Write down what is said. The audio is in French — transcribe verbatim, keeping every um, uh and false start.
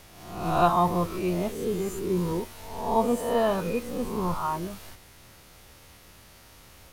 euh, rencontré Mercedes Penaud, professeur d'expression orale.